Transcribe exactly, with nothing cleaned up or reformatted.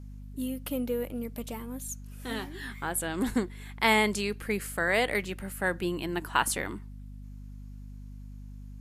You can do it in your pajamas. Awesome. And do you prefer it, or do you prefer being in the classroom?